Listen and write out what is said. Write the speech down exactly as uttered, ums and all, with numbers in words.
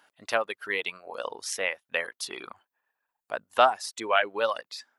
until the creating will saith thereto, but thus do I will it.